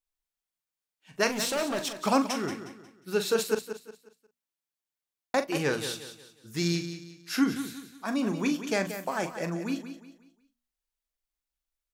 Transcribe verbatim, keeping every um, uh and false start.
That is so much contrary to the system. That is the truth. I mean, we can fight and we